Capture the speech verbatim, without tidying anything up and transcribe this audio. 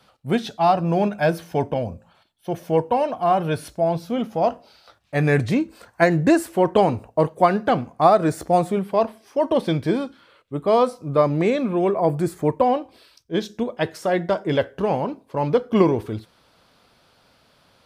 which are known as photon. So photon are responsible for energy, and this photon or quantum are responsible for photosynthesis, because the main role of this photon is to excite the electron from the chlorophyll.